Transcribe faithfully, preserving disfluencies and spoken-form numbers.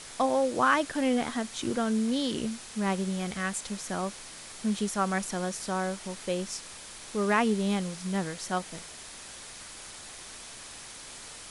Oh, why couldn't it have chewed on me? Raggedy Ann asked herself when she saw Marcella's sorrowful face, for Raggedy Ann was never selfish.